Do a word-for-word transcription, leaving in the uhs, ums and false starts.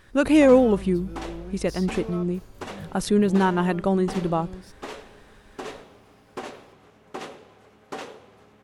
"Look here, all of you," he said entreatingly, as soon as Nana had gone into the bath.